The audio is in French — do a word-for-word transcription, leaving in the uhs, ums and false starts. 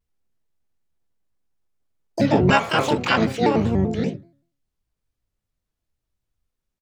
Il est partagé qualifié aujourd'hui.